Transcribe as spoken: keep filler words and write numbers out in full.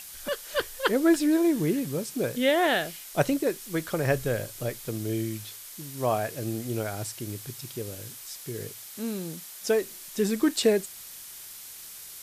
It was really weird, wasn't it? Yeah. I think that we kind of had the like the mood right, and you know, asking a particular spirit. Mm. So there's a good chance